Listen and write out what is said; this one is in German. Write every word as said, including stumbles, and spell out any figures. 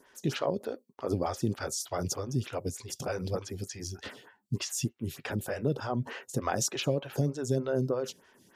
geschaut. Also war es jedenfalls zweiundzwanzig. Ich glaube jetzt nicht dreiundzwanzig, wird sich nicht signifikant verändert haben. Das ist der meistgeschaute Fernsehsender in Deutschland.